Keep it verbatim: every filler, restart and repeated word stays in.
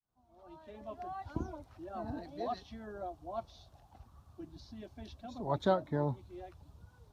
Oh, he came up and, yeah, yeah watch your, uh, watch when you see a fish coming. So watch out, Carol.